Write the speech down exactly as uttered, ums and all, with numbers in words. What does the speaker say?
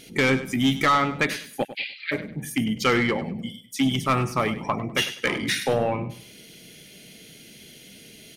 腳趾間的防壁是最容易滋生細菌的地方。